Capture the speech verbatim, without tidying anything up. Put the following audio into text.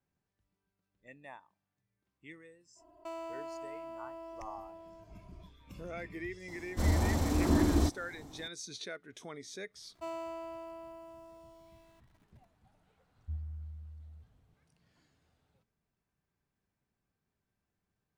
And now, here is Thursday Night Live. All right, good evening, good evening, good evening. We're going to start in Genesis chapter twenty-six.